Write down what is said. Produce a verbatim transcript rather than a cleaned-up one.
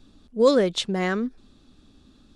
Woolwich, ma'am.